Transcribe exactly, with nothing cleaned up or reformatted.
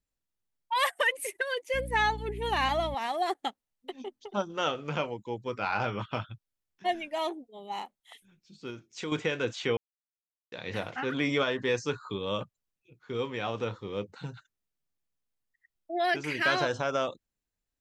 我真猜不出来了，完了。那那那我公布答案吧，那你告诉我吧。就是秋天的秋。讲一下，这另外一边是禾，禾苗的禾，我就是你刚靠！才猜到